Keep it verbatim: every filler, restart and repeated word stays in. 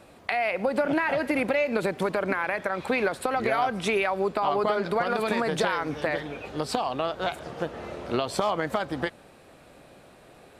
Eh, vuoi tornare? Io ti riprendo se tu vuoi tornare, eh, tranquillo, solo che Grazie. oggi ho avuto, no, ho avuto quando, il duello spumeggiante. Cioè, lo so, no, lo so, ma infatti...